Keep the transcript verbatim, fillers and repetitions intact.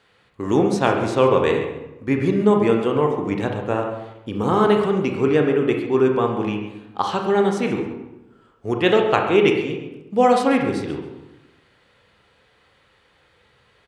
Room ছাৰ্ভিচৰ বাবে বিভিন্ন ব্যঞ্জনৰ সুবিধা থকা ইমান এখন দীঘলীয়া মেনু দেখিবলৈ পাম বুলি আশা কৰা নাছিলোঁ। হোটেলত তাকেই দেখি বৰ আচৰিত হৈছিলোঁ।